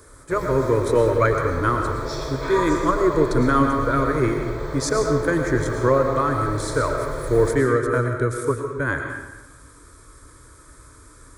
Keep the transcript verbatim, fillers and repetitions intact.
Jumbo goes all right when mounted, but being unable to mount without aid, he seldom ventures abroad by himself for fear of having to foot it back.